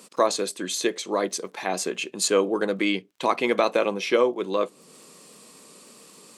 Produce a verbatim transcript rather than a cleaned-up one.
process through six rites of passage. And so we're going to be talking about that on the show. Would love